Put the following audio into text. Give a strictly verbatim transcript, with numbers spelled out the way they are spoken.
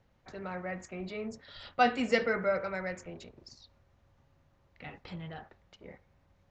in my red skinny jeans, but the zipper broke on my red skinny jeans. Gotta pin it up here.